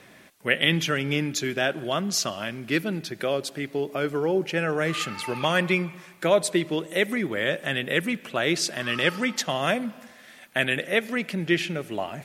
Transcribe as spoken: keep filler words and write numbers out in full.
We're entering into that one sign given to God's people over all generations, reminding God's people everywhere and in every place and in every time and in every condition of life